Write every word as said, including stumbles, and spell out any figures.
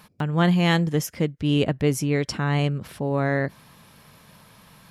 On one hand, this could be a busier time for